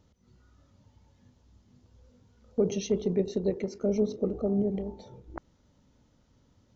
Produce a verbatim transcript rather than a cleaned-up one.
Хочешь, я тебе все-таки скажу, сколько мне лет?